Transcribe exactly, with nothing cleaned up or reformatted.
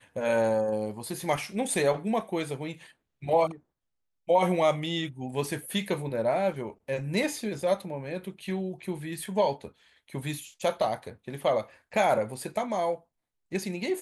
É, você se machuca, não sei, alguma coisa ruim, morre, morre um amigo, você fica vulnerável, é nesse exato momento que o, que o vício volta, que o vício te ataca. Que ele fala, cara, você tá mal. E assim, ninguém